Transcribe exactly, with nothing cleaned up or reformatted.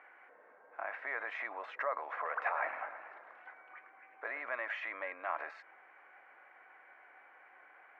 I fear that she will struggle for a time. But even if she may not as...